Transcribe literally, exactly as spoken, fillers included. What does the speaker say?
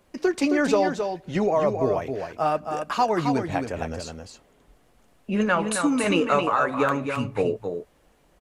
thirteen years old, you are a boy. Uh, uh, how are you impacted on this? You know, too many of our young people